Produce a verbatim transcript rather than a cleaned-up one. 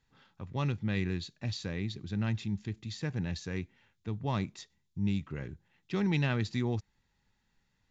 of one of Mailer's essays. It was a nineteen fifty-seven essay, The White Negro. Joining me now is the author